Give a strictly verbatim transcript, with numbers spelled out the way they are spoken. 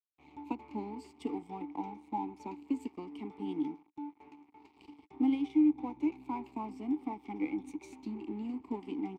footholds to avoid all forms of physical campaigning. Malaysia reported five thousand five hundred sixteen new COVID nineteen